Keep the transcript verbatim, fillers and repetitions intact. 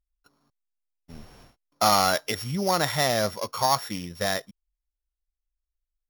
Uh, if you want to have a coffee that